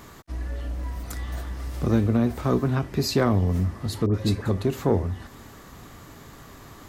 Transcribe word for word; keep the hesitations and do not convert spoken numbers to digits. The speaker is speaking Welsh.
Byddai'n gwneud pawb yn hapus iawn os byddwch chi'n codi'r ffôn.